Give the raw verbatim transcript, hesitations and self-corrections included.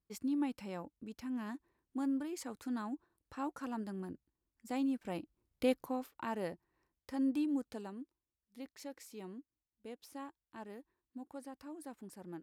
जिस्नि मायथाइयाव बिथाङा मोनब्रै सावथुनआव फाव खालामदोंमोन, जायनिफ्राय टेक अफ आरो थ'न्डीमुथलम, ड्रिक्सक्षियम, बेब्सा आरो मख'जाथाव जाफुंसारमोन।